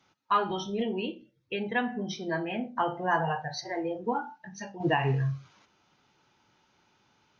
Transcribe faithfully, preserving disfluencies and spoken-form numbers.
El dos mil vuit entra en funcionament el Pla de la tercera llengua en secundària.